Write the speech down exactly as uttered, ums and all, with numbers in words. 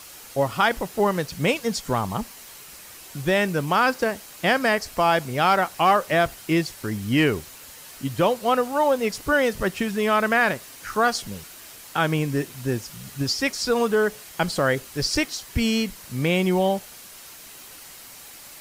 or high-performance maintenance drama, then the Mazda M X five Miata R F is for you. You don't want to ruin the experience by choosing the automatic. Trust me. I mean, the the, the six-cylinder, I'm sorry, the six-speed manual